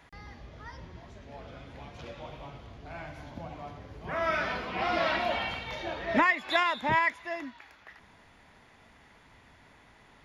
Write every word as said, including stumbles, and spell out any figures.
Nice job, Paxton.